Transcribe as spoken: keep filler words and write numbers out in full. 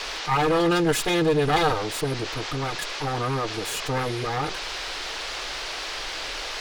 I don't understand it at all, said the perplexed owner of the stray yacht.